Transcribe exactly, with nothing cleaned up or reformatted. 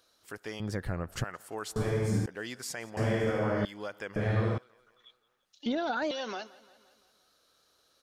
for things? They're kind of trying to force things. Are you the same way, or you let them handle it? Yeah, I am. I,